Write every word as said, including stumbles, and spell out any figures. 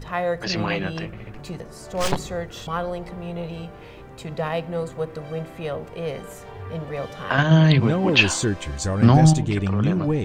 entire community, to the storm surge modeling community, to diagnose what the wind field is in real time. NOAA researchers are investigating new ways